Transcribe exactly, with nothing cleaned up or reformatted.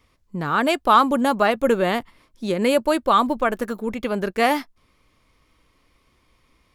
நானே பாம்புன்னா பயப்படுவேன், என்னைய போய் பாம்பு படத்துக்கு கூட்டிட்டு வந்திருக்க.